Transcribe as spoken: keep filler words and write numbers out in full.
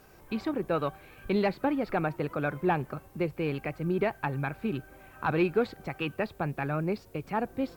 Y sobre todo, en las varias gamas del color blanco, desde el cachemira al marfil, abrigos, chaquetas, pantalones, echarpes